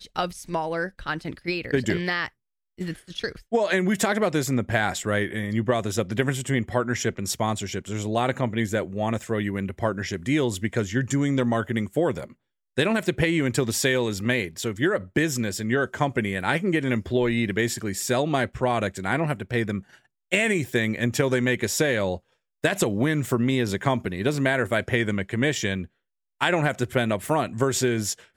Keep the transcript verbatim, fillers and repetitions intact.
of smaller content creators. They do. And that it's the truth. Well, and we've talked about this in the past, right? And you brought this up, the difference between partnership and sponsorships. There's a lot of companies that want to throw you into partnership deals because you're doing their marketing for them. They don't have to pay you until the sale is made. So if you're a business and you're a company and I can get an employee to basically sell my product and I don't have to pay them anything until they make a sale, that's a win for me as a company. It doesn't matter if I pay them a commission. I don't have to spend up front versus